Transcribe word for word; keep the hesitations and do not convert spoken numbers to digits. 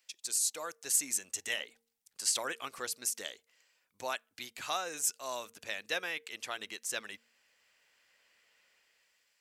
to start the season today, to start it on Christmas Day. But because of the pandemic and trying to get seventy